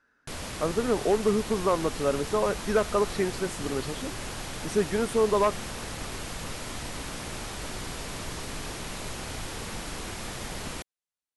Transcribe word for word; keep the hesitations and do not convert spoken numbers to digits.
Anlatabiliyor muyum? Onu da hızlı hızlı anlatıyorlar. Mesela bir dakikalık şeyin içine sığdırmaya çalışıyor. Mesela günün sonunda bak.